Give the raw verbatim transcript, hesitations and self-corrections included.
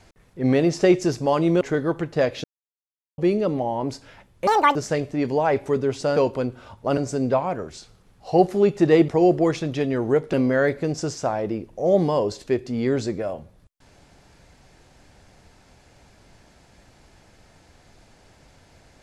In many states, this monument trigger protection, being a mom's and the sanctity of life for their sons open sons and daughters. Hopefully today, pro-abortion agenda ripped American society almost fifty years ago.